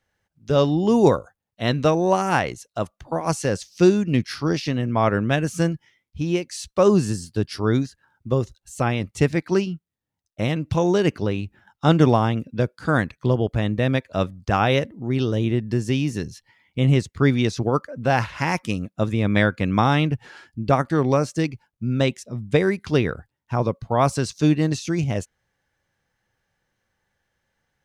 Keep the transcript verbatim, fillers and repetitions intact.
The lure and the lies of processed food, nutrition, and modern medicine, he exposes the truth, both scientifically and politically, underlying the current global pandemic of diet-related diseases. In his previous work, The Hacking of the American Mind, Doctor Lustig makes very clear how the processed food industry has